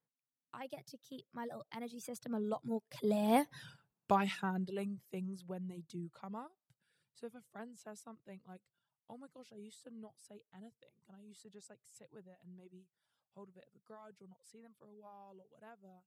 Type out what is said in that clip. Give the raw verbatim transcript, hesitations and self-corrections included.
I get to keep my little energy system a lot more clear by handling things when they do come up. So if a friend says something like, oh my gosh, I used to not say anything, and I used to just like sit with it and maybe hold a bit of a grudge or not see them for a while or whatever,